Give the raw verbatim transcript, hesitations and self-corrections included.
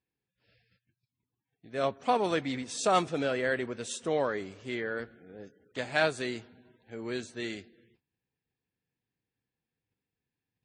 There'll probably be some familiarity with the story here. Gehazi, who is the